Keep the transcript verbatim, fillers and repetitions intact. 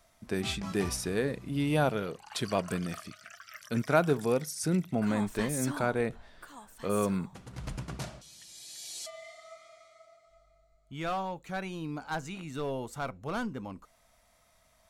și dese e iară ceva benefic. Într-adevăr, sunt momente în care um, یا کریم عزیز و سربلندمان